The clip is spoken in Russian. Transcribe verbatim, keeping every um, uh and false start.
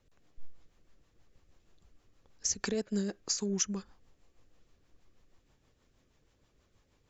секретная служба